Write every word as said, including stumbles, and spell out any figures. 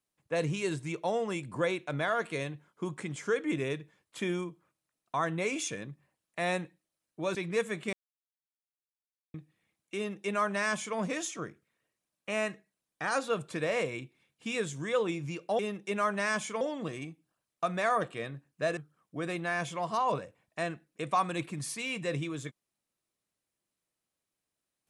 that he is the only great American who contributed to our nation and was significant in, in our national history. And as of today, he is really the only, in, in our national only American that is with a national holiday. And if I'm going to concede that he was a